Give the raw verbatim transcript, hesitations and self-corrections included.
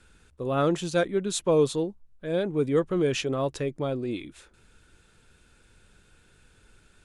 The lounge is at your disposal, and with your permission I'll take my leave.